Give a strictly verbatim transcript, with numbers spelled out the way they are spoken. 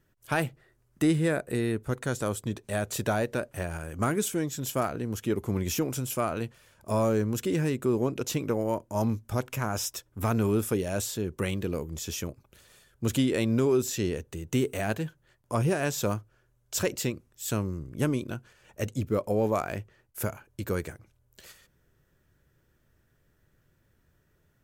Hej, det her øh, podcastafsnit er til dig, der er markedsføringsansvarlig, måske er du kommunikationsansvarlig, og øh, måske har I gået rundt og tænkt over, om podcast var noget for jeres øh, brand eller organisation. Måske er I nået til, at det, det er det, og her er så tre ting, som jeg mener, at I bør overveje, før I går i gang.